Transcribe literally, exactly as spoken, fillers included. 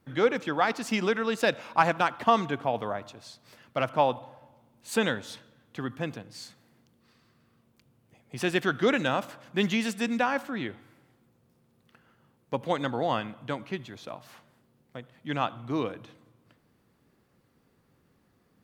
good, if you're righteous. He literally said, I have not come to call the righteous, but I've called sinners to repentance. He says, if you're good enough, then Jesus didn't die for you. But point number one, don't kid yourself. Right? You're not good.